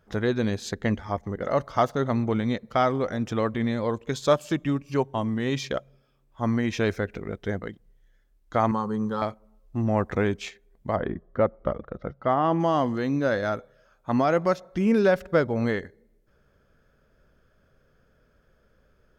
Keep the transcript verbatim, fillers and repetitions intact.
چلے نے second half میں کرا. اور خاص کر ہم بولیں گے کارلو انچیلوٹی نے اور اس کے سبسٹیٹیوٹ جو ہمیشہ ہمیشہ افیکٹو رہتے ہیں بھائی, کاماونگا, ماڈرچ. بھائی قتل قتل کاماونگا یار. ہمارے پاس تین لیفٹ بیک ہوں گے,